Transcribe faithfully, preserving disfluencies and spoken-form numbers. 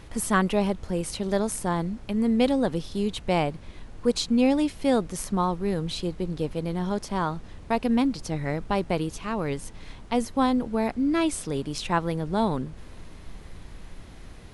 Cassandra had placed her little son in the middle of a huge bed, which nearly filled the small room she had been given in a hotel recommended to her by Betty Towers as one where nice ladies traveling alone